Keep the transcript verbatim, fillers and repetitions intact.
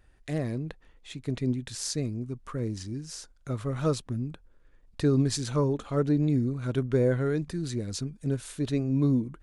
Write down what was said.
and she continued to sing the praises of her husband till Missus Holt hardly knew how to bear her enthusiasm in a fitting mood